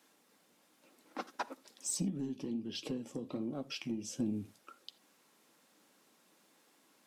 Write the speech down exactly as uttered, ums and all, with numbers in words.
Sie will den Bestellvorgang abschließen.